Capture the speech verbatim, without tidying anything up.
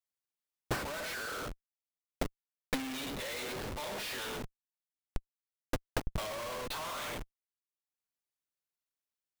pressure be a function